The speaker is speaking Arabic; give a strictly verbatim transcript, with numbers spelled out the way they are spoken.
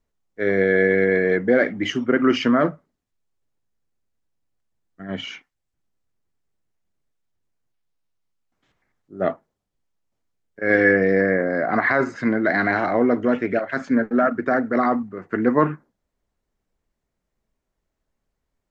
آه، بي- بيشوط برجله الشمال. ماشي. لا. آه، انا حاسس ان يعني هقول لك دلوقتي اجابه، حاسس ان اللاعب بتاعك بيلعب في الليفر.